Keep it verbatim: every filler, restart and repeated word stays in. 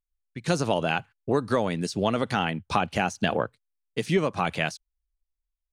Because of all that, we're growing this one-of-a-kind podcast network. If you have a podcast,